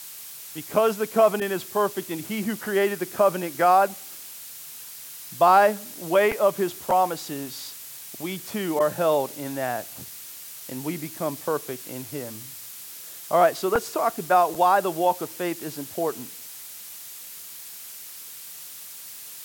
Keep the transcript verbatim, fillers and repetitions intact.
Because the covenant is perfect, and he who created the covenant, God, by way of his promises, we too are held in that, and we become perfect in him. All right, so let's talk about why the walk of faith is important.